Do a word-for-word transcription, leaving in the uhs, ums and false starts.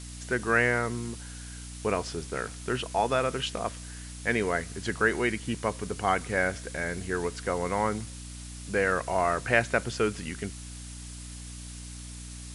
Instagram. What else is there? There's all that other stuff. Anyway, it's a great way to keep up with the podcast and hear what's going on. There are past episodes that you can